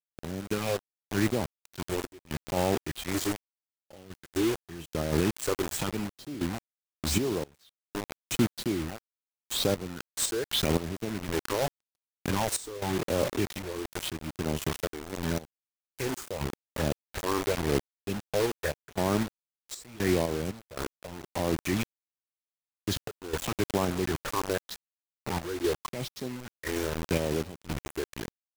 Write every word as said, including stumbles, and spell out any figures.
And uh, there you go. If you want to give me a call, it's easy. All you can do is dial eight seven seven two zero two two seven six. I want to hear from you. Give me a call. And also, uh, if you are interested, you can also send me an email. Info at Carm dot org. Info at Carm, C A R M dot O R G. Just put the subject line, leave your comment on radio question, and uh, then hopefully we'll get you.